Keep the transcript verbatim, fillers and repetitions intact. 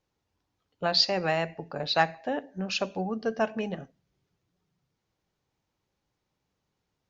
La seva època exacta no s'ha pogut determinar.